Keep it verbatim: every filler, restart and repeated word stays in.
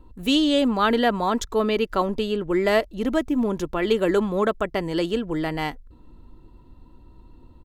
V A மாநில Montgomery கவுண்டியில் உள்ள இருபத்தி மூன்று பள்ளிகளும் மூடப்பட்ட நிலையில் உள்ளன.